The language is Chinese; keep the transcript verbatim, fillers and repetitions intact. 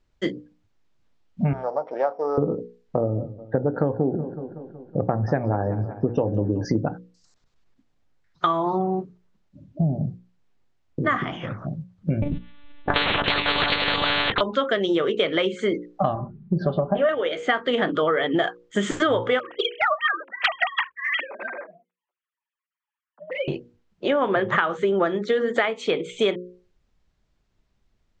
是。嗯，我们主要是呃跟着客户的方向来去做我们的游戏吧。哦，嗯，那还好。嗯，工作跟你有一点类似啊，你说说看。因为我也是要对很多人的，只是我不用，因为我们跑新闻就是在前线。